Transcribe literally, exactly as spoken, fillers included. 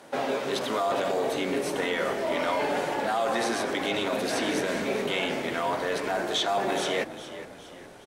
Just throughout the whole team, it's there, you know. Now this is the beginning of the season game, you know. There's not the sharpness yet.